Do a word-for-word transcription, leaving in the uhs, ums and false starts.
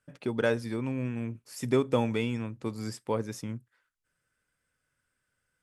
Porque o Brasil não, não se deu tão bem em todos os esportes assim.